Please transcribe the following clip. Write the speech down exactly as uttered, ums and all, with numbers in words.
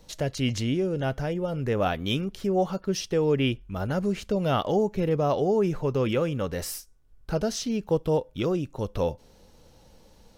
日立自由な台湾では人気を博しており、学ぶ人が多ければ多いほど良いのです。正しいこと、良いこと。